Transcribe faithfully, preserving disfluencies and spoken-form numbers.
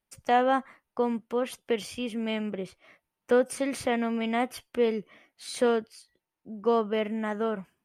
Estava compost per sis membres, tots ells anomenats pel sotsgovernador.